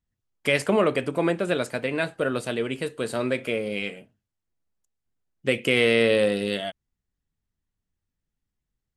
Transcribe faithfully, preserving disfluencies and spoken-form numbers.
Que es como lo que tú comentas de las Catrinas, pero los alebrijes pues son de que, de que